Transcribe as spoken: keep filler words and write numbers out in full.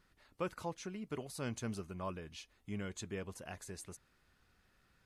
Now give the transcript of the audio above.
both culturally, but also in terms of the knowledge, you know, to be able to access this.